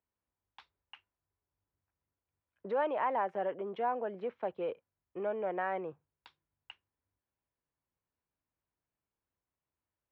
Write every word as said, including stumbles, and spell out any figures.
joni alasara ɗum jangol jiffake nonno nane.